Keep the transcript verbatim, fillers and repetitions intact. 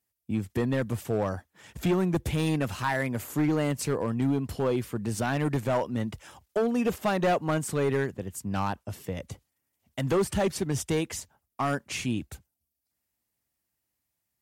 You've been there before, feeling the pain of hiring a freelancer or new employee for designer development, only to find out months later that it's not a fit. And those types of mistakes aren't cheap.